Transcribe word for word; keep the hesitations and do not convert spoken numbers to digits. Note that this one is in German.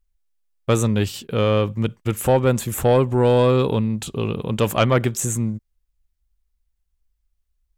weiß ich nicht, äh, mit, mit Vorbands wie Fall Brawl und, und auf einmal gibt es diesen